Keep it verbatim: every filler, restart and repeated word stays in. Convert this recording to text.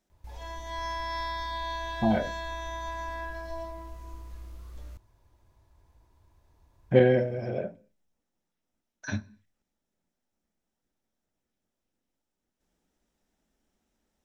はい。えー、